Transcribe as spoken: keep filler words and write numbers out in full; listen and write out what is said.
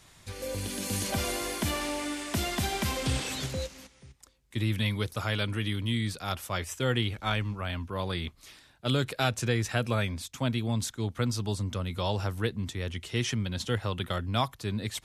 Good evening with the Highland Radio News at five thirty. I'm Ryan Brawley. A look at today's headlines. twenty-one school principals in Donegal have written to Education Minister Hildegard Naughton